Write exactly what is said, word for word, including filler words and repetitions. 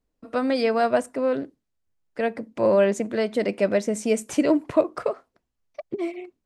Papá me llevó a básquetbol, creo que por el simple hecho de que a ver si así estira un poco.